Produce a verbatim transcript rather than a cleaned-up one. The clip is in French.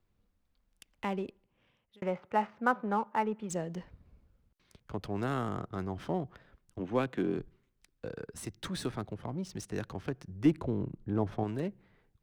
Allez, je laisse place maintenant à l'épisode. Quand on a un, un enfant, on voit que euh, c'est tout sauf un conformisme. C'est-à-dire qu'en fait, dès que l'enfant naît,